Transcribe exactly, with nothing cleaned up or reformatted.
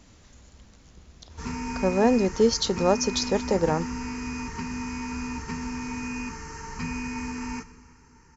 квн две тысячи двадцать четвертая игра